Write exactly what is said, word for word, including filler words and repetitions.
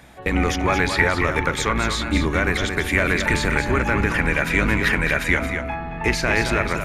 en los cuales se habla de personas y lugares especiales que se recuerdan de generación en generación. Esa es la razón